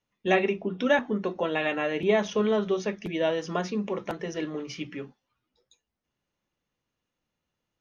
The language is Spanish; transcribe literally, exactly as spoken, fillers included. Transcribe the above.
La agricultura junto con la ganadería son las dos actividades más importantes del municipio.